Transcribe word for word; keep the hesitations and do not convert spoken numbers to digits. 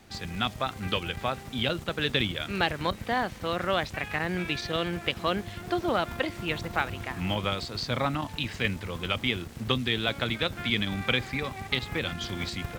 En napa, doble faz y alta peletería. Marmota, zorro, astracán, bisón, tejón, todo a precios de fábrica. Modas Serrano y Centro de la Piel, donde la calidad tiene un precio, esperan su visita.